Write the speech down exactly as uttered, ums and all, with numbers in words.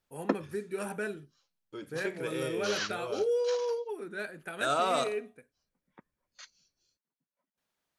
وهم في فيديو اهبل. فاهم؟ الفكره ولا ايه الولد يعني بتاع هو اوه ده انت عملت اه ايه انت؟